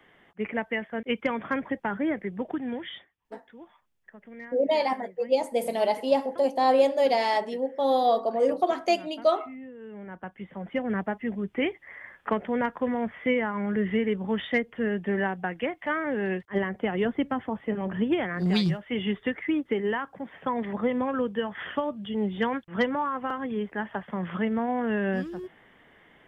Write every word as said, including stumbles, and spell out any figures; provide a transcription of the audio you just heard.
Dès que la personne était en train de préparer, il y avait beaucoup de mouches autour. Una de las materias de escenografía justo que estaba viendo era dibujo, como dibujo más técnico. On n'a pas pu sentir, on n'a pas pu goûter. Quand on a commencé à enlever les brochettes de la baguette, hein, euh, à l'intérieur, c'est pas forcément grillé, à l'intérieur, oui. c'est juste cuit. C'est là qu'on sent vraiment l'odeur forte d'une viande vraiment avariée. Là, ça sent vraiment... Euh, mmh. ça...